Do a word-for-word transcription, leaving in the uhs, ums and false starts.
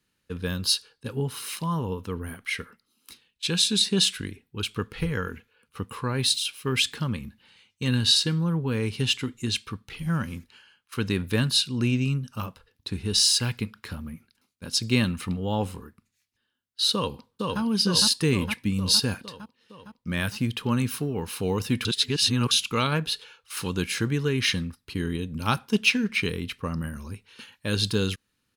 events that will follow the rapture. Just as history was prepared for Christ's first coming, in a similar way, history is preparing for the events leading up to his second coming. That's again from Walvoord. So, so how is this stage being set? Matthew twenty-four, four through six, you know, describes for the tribulation period, not the church age primarily, as does